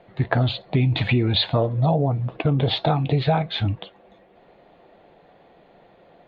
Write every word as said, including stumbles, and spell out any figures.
because the interviewers felt no one would understand his accent.